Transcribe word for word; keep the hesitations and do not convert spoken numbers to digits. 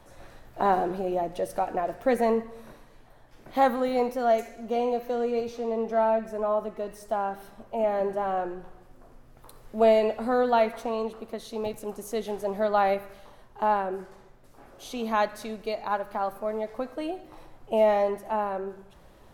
Um, he had just gotten out of prison, heavily into like gang affiliation and drugs and all the good stuff. And um, when her life changed because she made some decisions in her life, um, she had to get out of California quickly. And um,